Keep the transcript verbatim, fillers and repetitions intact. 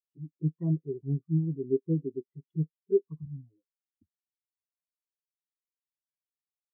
Il étale au grand jour des méthodes d'écriture peu ordinaires.